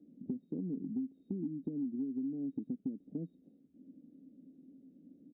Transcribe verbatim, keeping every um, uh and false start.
personnes. Donc si une canne doit événement à ce championnat de France,